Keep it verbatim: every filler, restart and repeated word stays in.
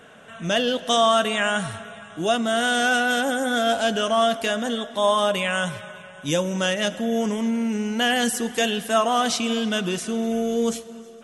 ما القارعة وما أدراك ما القارعة يوم يكون الناس كالفراش المبثوث